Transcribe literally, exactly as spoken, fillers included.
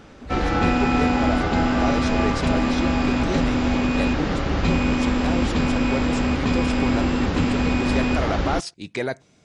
sobre extradición que tiene y algunos puntos presentados en los acuerdos suscritos con la Jurisdicción Especial para la Paz y que la